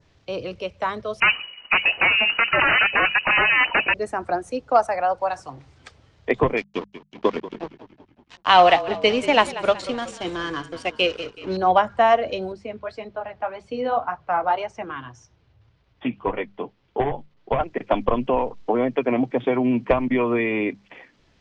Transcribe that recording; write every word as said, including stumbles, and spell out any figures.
eh, el que está entonces de San Francisco a Sagrado Corazón. Es correcto, correcto. Ahora, usted dice las próximas semanas, o sea que no va a estar en un cien por ciento restablecido hasta varias semanas. Sí, correcto. O, o antes, tan pronto, obviamente tenemos que hacer un cambio de,